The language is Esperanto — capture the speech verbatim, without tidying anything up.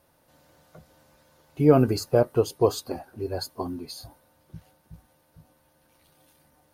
Tion vi spertos poste, li respondis.